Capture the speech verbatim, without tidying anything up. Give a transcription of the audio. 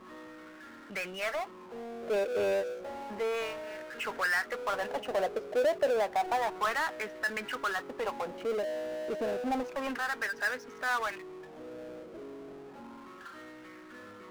de nieve, de, eh, de chocolate, por dentro chocolate oscuro, pero la capa de afuera es también chocolate pero con chile. Y se me hizo una mezcla bien rara, pero sabes, estaba buena.